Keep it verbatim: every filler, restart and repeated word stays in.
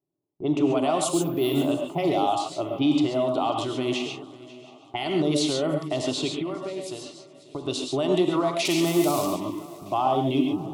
into what else would have been a chaos of detailed observation. And they served as a secure basis for the splendid erection made on them by Newton.